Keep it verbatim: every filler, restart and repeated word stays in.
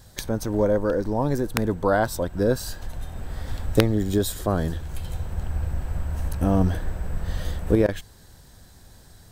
expensive or whatever, as long as it's made of brass like this, then you're just fine. Um, but yeah,